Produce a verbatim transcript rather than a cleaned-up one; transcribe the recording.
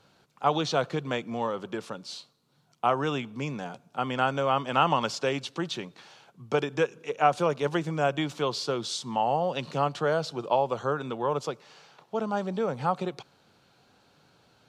I wish I could make more of a difference. I really mean that. I mean, I know I'm, and I'm on a stage preaching, but it, it, I feel like everything that I do feels so small in contrast with all the hurt in the world. It's like, what am I even doing? How could it